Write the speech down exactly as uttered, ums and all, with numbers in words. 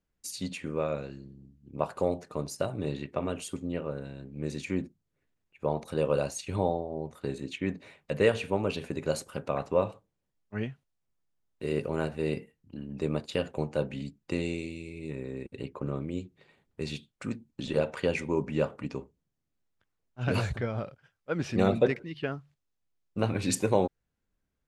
si tu vois, euh, marquante comme ça, mais j'ai pas mal de souvenirs euh, de mes études. Tu vois, entre les relations, entre les études. Et d'ailleurs, tu vois, moi, j'ai fait des classes préparatoires Oui. et on avait des matières comptabilité, euh, économie, et j'ai tout, j'ai appris à jouer au billard plutôt. Tu Ah, vois? d'accord. Ouais, mais c'est Et une en bonne fait, technique, hein. non, mais justement,